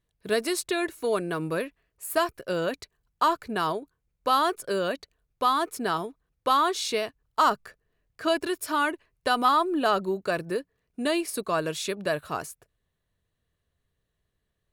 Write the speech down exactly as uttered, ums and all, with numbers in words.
Registered phone number ستھ ٲٹھ اکھ نو پانٛژھ ٲٹھ پانٛژھ نو پانٛژھ شےٚ اکھ خٲطرٕ ژھانڈ تمام لاگوٗ کردٕ نٔۍ سُکالرشپ درخواستہٕ۔